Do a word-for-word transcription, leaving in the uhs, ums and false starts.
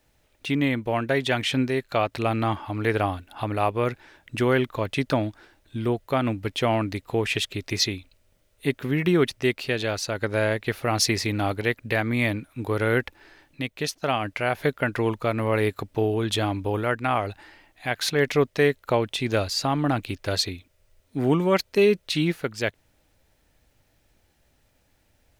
ਜਿਨੇ ਬੌਂਡਾਈ ਜੰਕਸ਼ਨ ਦੇ ਕਾਤਲਾਨਾ ਹਮਲੇ ਦੌਰਾਨ ਹਮਲਾਵਰ ਜੋਇਲ ਕੌਚੀ ਤੋਂ ਲੋਕਾਂ ਨੂੰ ਬਚਾਉਣ ਦੀ ਕੋਸ਼ਿਸ਼ ਕੀਤੀ ਸੀ। ਇੱਕ ਵੀਡੀਓ 'ਚ ਦੇਖਿਆ ਜਾ ਸਕਦਾ ਹੈ ਕਿ ਫਰਾਂਸੀਸੀ ਨਾਗਰਿਕ ਡੈਮੀਅਨ ਗੋਰਟ ਨੇ ਕਿਸ ਤਰ੍ਹਾਂ ਟ੍ਰੈਫਿਕ ਕੰਟਰੋਲ ਕਰਨ ਵਾਲੇ ਇੱਕ ਪੋਲ ਜਾਂ ਬੋਲਟ ਨਾਲ ਐਕਸਲੇਟਰ ਉੱਤੇ ਕੌਚੀ ਦਾ ਸਾਹਮਣਾ ਕੀਤਾ ਸੀ। ਵੂਲਵਰਥ ਦੇ ਚੀਫ ਐਗਜ਼ੈਕ